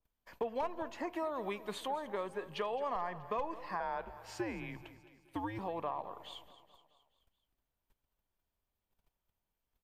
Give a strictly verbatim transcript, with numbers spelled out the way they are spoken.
But one particular week, the story goes that Joel and I both had saved three whole dollars.